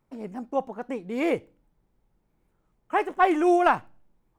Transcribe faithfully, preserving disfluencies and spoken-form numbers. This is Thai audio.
เห็นทำตัวปกติดีใครจะไปรู้ล่ะ